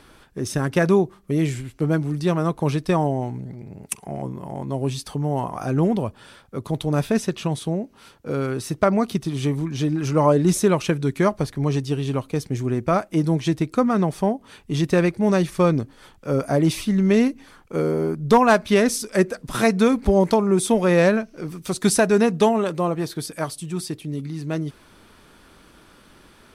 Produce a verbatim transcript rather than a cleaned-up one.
Et c'est un cadeau. Vous voyez, je peux même vous le dire maintenant, quand j'étais en, en, en enregistrement à Londres, euh, quand on a fait cette chanson, euh, c'est pas moi qui étais... J'ai, j'ai, je leur ai laissé leur chef de chœur parce que moi, j'ai dirigé l'orchestre, mais je voulais pas. Et donc, j'étais comme un enfant et j'étais avec mon iPhone euh, à les filmer euh, dans la pièce, être près d'eux pour entendre le son réel, euh, parce que ça donnait dans la, dans la pièce. Parce que Air Studio, c'est une église magnifique.